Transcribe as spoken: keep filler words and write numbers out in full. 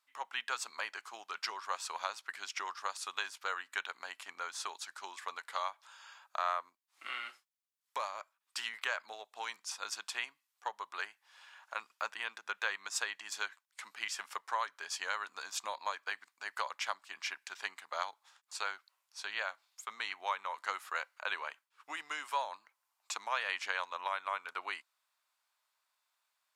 probably doesn't make the call that George Russell has, because George Russell is very good at making those sorts of calls from the car. Um, mm. But do you get more points as a team? Probably. And at the end of the day, Mercedes are competing for pride this year, and it's not like they've, they've got a championship to think about. So, so yeah, for me, why not go for it? Anyway, we move on to my A J on the line line of the week.